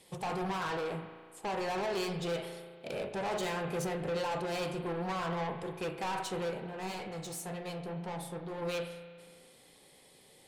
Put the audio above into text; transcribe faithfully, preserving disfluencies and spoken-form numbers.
portato male fuori dalla legge, eh, però c'è anche sempre il lato etico umano, perché il carcere non è necessariamente un posto dove